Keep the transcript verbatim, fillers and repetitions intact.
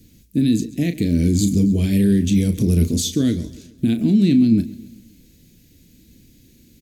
than as echoes of the wider geopolitical struggle, not only among the